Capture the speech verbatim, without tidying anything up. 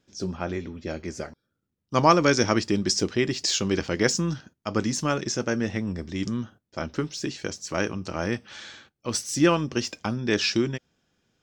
zum Halleluja-Gesang. Normalerweise habe ich den bis zur Predigt schon wieder vergessen, aber diesmal ist er bei mir hängen geblieben. Psalm fünfzig, Vers zwei und drei. Aus Zion bricht an der schöne